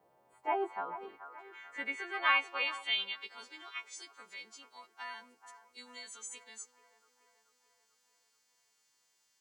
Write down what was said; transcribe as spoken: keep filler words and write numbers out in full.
Very healthy. So this is a nice way of saying it, because we're not actually preventing um, illness or sickness.